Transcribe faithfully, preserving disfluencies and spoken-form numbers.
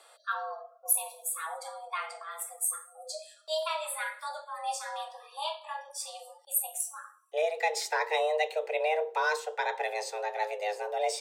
ao, o centro de saúde, a unidade básica de saúde, e realizar todo o planejamento reprodutivo e sexual. Lérica destaca ainda que o primeiro passo para a prevenção da gravidez na adolescência